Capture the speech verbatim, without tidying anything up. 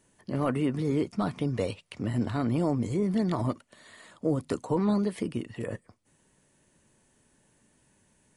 Nu har det ju blivit Martin Beck, men han är omgiven av återkommande figurer.